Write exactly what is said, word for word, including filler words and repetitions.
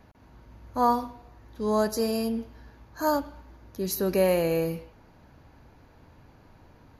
어 두어진 합 길 속에